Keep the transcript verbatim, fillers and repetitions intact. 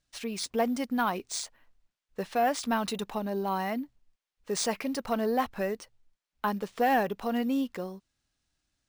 three splendid knights, the first mounted upon a lion, the second upon a leopard, and the third upon an eagle.